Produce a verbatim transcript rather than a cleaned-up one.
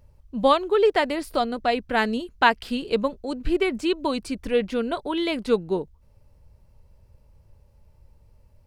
বনগুলি তাদের স্তন্যপায়ী প্রাণী, পাখি এবং উদ্ভিদের জীববৈচিত্র্যের জন্য উল্লেখযোগ্য।